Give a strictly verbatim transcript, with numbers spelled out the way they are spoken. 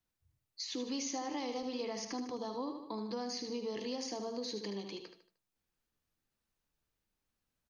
Zubi zaharra erabileraz kanpo dago ondoan zubi berria zabaldu zutenetik.